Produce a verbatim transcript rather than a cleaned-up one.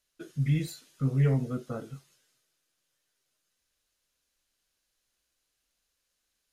BIS rue André Pal